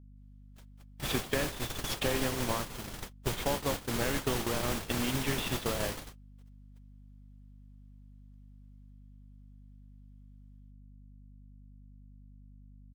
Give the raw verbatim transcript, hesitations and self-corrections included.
suggests to scare young Martin, who falls off the merry-go-round and injures his leg.